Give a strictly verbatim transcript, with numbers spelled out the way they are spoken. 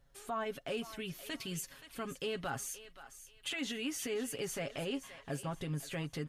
five A three thirties from Airbus. Treasury says S A A has not demonstrated